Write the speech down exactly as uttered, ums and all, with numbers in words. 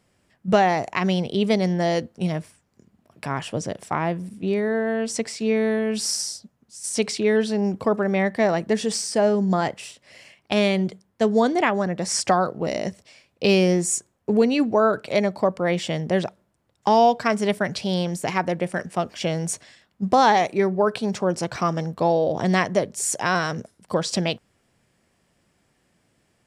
But I mean, even in the, you know, gosh, was it five years, six years, six years in corporate America? Like there's just so much. And the one that I wanted to start with is when you work in a corporation, there's all kinds of different teams that have their different functions, but you're working towards a common goal. And that that's, um, of course, to make